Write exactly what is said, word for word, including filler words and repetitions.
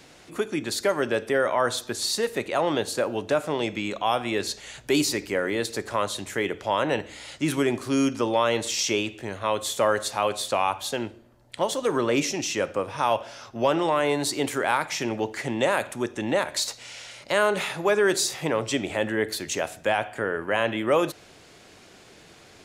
quickly discovered that there are specific elements that will definitely be obvious basic areas to concentrate upon, and these would include the line's shape, you know, how it starts, how it stops, and also the relationship of how one line's interaction will connect with the next. And whether it's, you know, Jimi Hendrix or Jeff Beck or Randy Rhoads,